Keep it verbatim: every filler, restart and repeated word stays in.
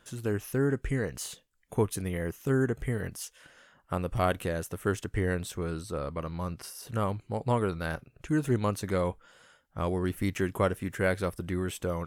This is their third appearance, quotes in the air, third appearance on the podcast. The first appearance was uh, about a month, no, longer than that, two or three months ago, uh, where we featured quite a few tracks off the Doer Stone.